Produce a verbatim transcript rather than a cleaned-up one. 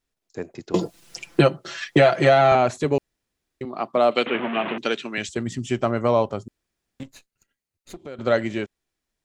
tentito. Jo. Ja, ja s tebou a práve to ho na tom treťom mieste. Myslím si, že tam je veľa otázník. Super, Dragič,